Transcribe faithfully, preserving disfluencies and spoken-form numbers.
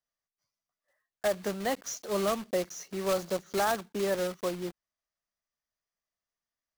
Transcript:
At the next Olympics he was the flag bearer for Ukraine.